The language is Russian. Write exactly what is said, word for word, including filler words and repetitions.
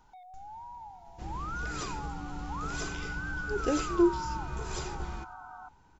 дождусь